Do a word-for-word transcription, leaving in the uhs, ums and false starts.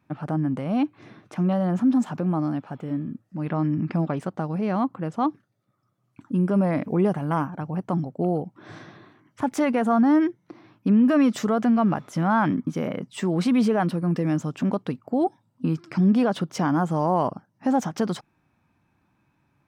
받았는데 작년에는 삼천사백만 원을 받은 뭐 이런 경우가 있었다고 해요. 그래서 임금을 올려달라라고 했던 거고, 사측에서는 임금이 줄어든 건 맞지만 이제 주 오십이 시간 적용되면서 준 것도 있고, 이 경기가 좋지 않아서 회사 자체도